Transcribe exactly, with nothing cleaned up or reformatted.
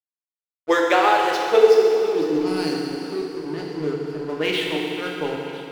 where God has put us in people's lives, and created a network and relational circles